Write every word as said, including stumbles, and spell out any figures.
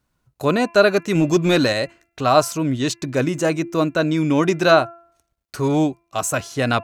ಕೊನೆ ತರಗತಿ ಮುಗುದ್ಮೇಲೆ ಕ್ಲಾಸ್ರೂಮ್ ಎಷ್ಟ್ ಗಲೀಜಾಗಿತ್ತು ಅಂತ ನೀವ್ ನೋಡಿದ್ರಾ? ಥೂ, ಅಸಹ್ಯನಪ.